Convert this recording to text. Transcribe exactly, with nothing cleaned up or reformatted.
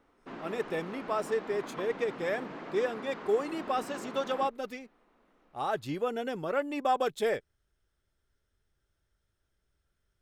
અને તેમની પાસે તે છે કે કેમ તે અંગે કોઈની પાસે સીધો જવાબ નથી. આ જીવન અને મરણની બાબત છે!